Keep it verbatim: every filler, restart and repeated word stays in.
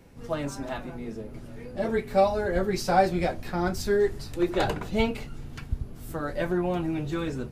Playing some happy music. Every color, every size. We got concert. We've got pink for everyone who enjoys the